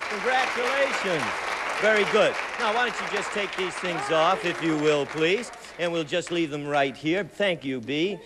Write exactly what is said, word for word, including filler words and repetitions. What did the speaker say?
Congratulations. Very good. Now, why don't you just take these things off, if you will, please, and we'll just leave them right here. Thank you, B.